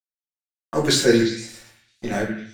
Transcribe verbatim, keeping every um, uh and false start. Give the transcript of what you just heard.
obviously, you know,